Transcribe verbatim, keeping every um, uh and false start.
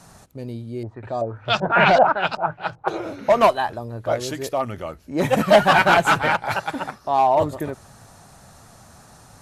many years ago. Well, not that long ago. About six stone ago. Yeah. Oh, I was going to...